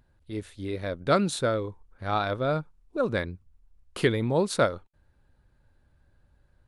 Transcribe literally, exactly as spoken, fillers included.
If ye have done so, however, well then, kill him also.